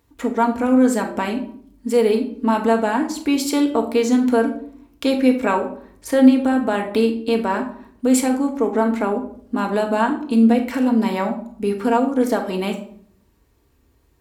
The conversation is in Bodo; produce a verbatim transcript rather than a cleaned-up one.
प्रग्रामफ्राव रोजाबबाय, जेरै माब्लाबा स्पेसियेल अकेजनफोर, केफेफ्राव, सोरनिबा बार्थडे एबा बैसागु प्रग्रामफ्राव, माब्लाबा इनभाइट खालामनायाव, बेफोराव रोजाबहैनाय।